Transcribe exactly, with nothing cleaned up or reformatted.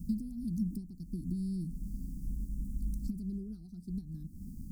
นี่ก็ยังเห็นทำตัวปกติดีใครจะไปรู้หรอว่าเขาคิดแบบนั้น